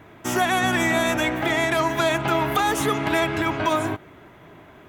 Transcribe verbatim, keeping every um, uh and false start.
Жаль, я так верил в эту вашу, блядь, любовь.